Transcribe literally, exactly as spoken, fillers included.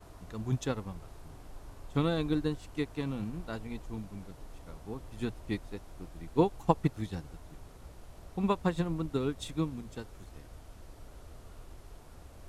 그러니까 문자로만 받습니다. 전화 연결된 식객께는 나중에 좋은 분과 드시라고 디저트 케이크 세트도 드리고 커피 두 잔도 드립니다. 혼밥 하시는 분들 지금 문자 주세요.